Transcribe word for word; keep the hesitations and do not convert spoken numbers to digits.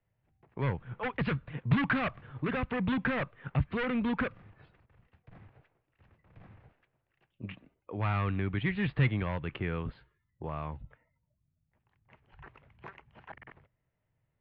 Whoa. Oh, it's a blue cup. Look out for a blue cup. A floating blue cup. Wow, Nubis, you're just taking all the kills. Wow.